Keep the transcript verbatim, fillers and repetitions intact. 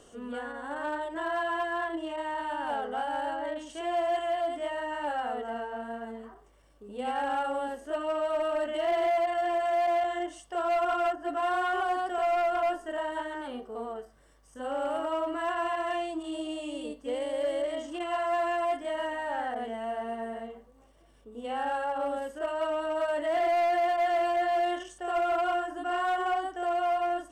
Yanan yala shedala ya sore shtos batos ranikos somai tež yadala ya sore shtos batos